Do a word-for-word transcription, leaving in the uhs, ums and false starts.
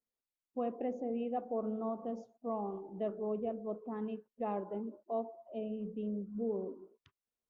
Fue precedida por "Notes from the Royal Botanic Garden of Edinburgh".